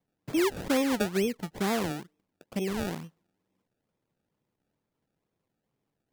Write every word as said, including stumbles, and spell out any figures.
Please show me the way to Jalan Kenara.